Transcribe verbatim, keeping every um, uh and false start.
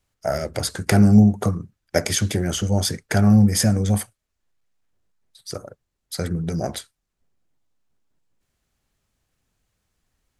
Euh, parce que qu'allons-nous, comme la question qui revient souvent, c'est qu'allons-nous laisser à nos enfants? Ça, ça, je me le demande.